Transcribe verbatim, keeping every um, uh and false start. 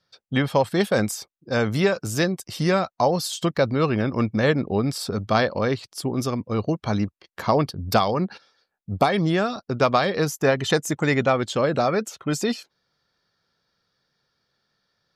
Liebe VfB-Fans, wir sind hier aus Stuttgart-Möhringen und melden uns bei euch zu unserem Europa League Countdown. Bei mir dabei ist der geschätzte Kollege David Scheu. David, grüß dich.